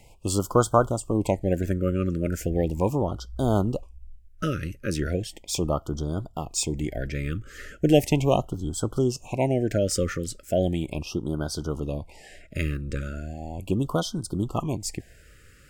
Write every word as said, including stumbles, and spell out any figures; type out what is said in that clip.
This is, of course, a podcast where we talk about everything going on in the wonderful world of Overwatch, and I, as your host, Sir Doctor J M, at Sir D R J M, would love to interact with you, so please head on over to all socials, follow me, and shoot me a message over there, and uh, give me questions, give me comments, give